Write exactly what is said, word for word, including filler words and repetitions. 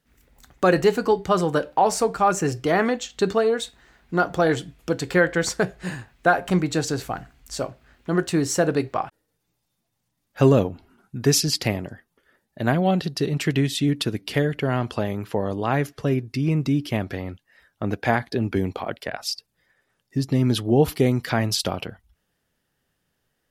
but a difficult puzzle that also causes damage to players, not players, but to characters, that can be just as fun. So, number two is Set a Big Boss. Hello, this is Tanner, and I wanted to introduce you to the character I'm playing for our live play D and D campaign on the Pact and Boon podcast. His name is Wolfgang Keinstadter.